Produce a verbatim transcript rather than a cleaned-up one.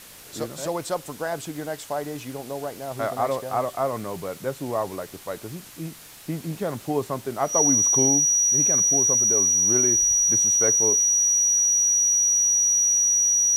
So, you know? so it's up for grabs who your next fight is? You don't know right now who I, the next I don't, guy is? I don't, I don't know, but that's who I would like to fight, because he, he, he, he kind of pulled something. I thought we was cool, and he kind of pulled something that was really disrespectful.